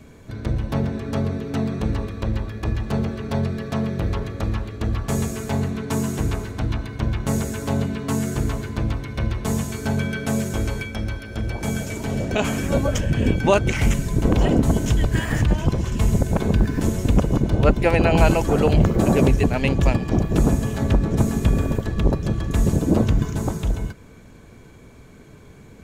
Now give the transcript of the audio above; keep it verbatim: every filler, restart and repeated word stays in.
Buat Buat kami ng ano gulong na gamitin naming pan.